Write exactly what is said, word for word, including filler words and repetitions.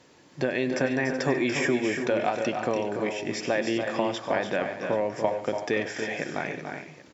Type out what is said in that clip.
The Internet took issue with the article, which is likely caused by the provocative headline.